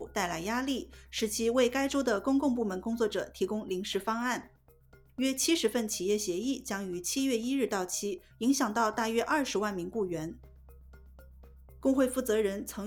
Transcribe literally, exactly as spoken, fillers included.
带来压力，使其为该州的公共部门工作者提供临时方案。约七十份企业协议将于七月一日到期，影响到大约二十万名雇员。工会负责人曾